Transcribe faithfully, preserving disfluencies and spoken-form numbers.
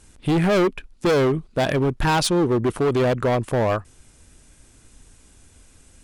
He hoped, though, that it would pass over before they had gone far.